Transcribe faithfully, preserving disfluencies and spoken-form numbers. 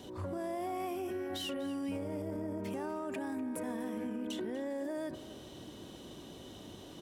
灰树叶飘转在车